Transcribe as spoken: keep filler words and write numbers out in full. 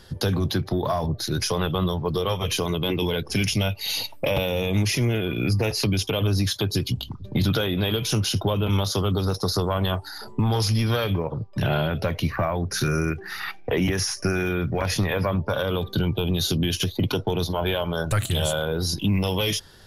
tego typu aut, czy one będą wodorowe, czy one będą elektryczne, e, musimy zdać sobie sprawę z ich specyfiki. I tutaj najlepszym przykładem masowego zastosowania możliwego e, takich aut e, jest e, właśnie Evan kropka p l, o którym pewnie sobie jeszcze chwilkę porozmawiamy. Tak jest. E, z Innovation